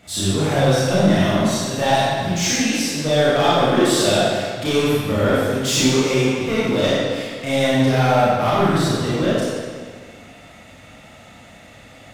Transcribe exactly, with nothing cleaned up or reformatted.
Sue has announced that Patrice, their Babirusa, gave birth to a piglet, and uh, Babirusa piglet